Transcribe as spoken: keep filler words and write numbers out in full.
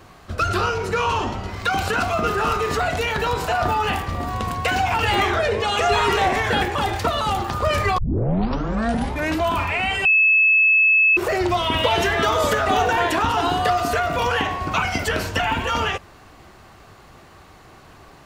The tongue's gone! Don't step on the tongue! It's right there! Don't step on it! Get out of here! Don't Get do out that! That's my tongue! Please go! Seymour and... Seymour and... Butcher, don't step on that tongue! Don't step on it! Oh, you just stabbed on it!